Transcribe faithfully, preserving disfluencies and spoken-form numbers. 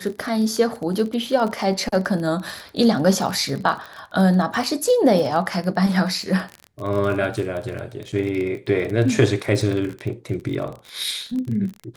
是看一些湖就必须要开车，可能一两个小时吧，呃，哪怕是近的也要开个半小时。嗯，了解了解了解，所以对，那确实开车是挺挺必要的。嗯，